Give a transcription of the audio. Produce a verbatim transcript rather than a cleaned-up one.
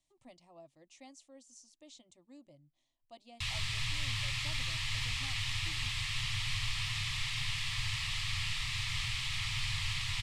Imprint, however, transfers the suspicion to Reuben, but yet, as your theory makes evident, it does not completely...